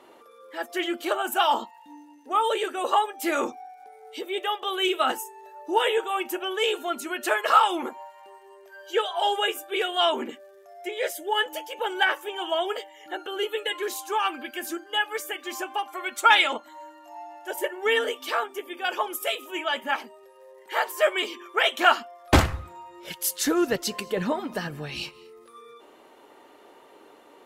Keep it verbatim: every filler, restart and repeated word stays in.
After you kill us all, where will you go home to? If you don't believe us, who are you going to believe once you return home? You'll always be alone. Do you just want to keep on laughing alone and believing that you're strong because you never set yourself up for betrayal? Does it really count if you got home safely like that? Answer me, Reika! It's true that you could get home that way.